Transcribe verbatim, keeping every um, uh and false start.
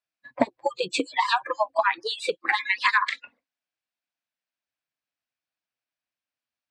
พบผู้ติดเชื้อแล้วรวมกว่ายี่สิบรายค่ะ